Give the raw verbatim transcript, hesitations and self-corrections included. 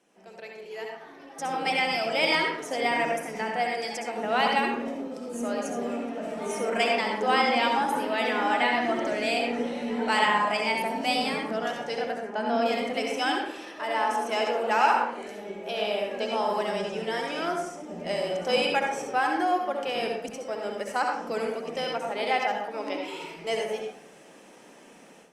Con tranquilidad. Llamo Melanie Ulela, soy la representante de la Unión Checoslovaca, soy su, su reina actual, digamos, y bueno, ahora me postulé para reina de Saspeña. Yo estoy representando hoy en esta elección a la sociedad yugoslava. Eh, tengo, bueno, veintiún años. Eh, estoy participando porque, viste, cuando empezás con un poquito de pasarela ya es como que necesitas